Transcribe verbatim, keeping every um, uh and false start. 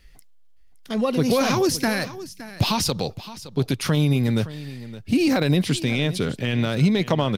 And what did like, he well, say? How is, like, that how is that possible, possible with the training and the, and the he had an interesting had an answer, interesting and uh, he may come on the